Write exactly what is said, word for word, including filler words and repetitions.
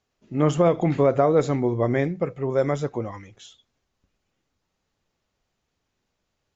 No es va completar el desenvolupament per problemes econòmics.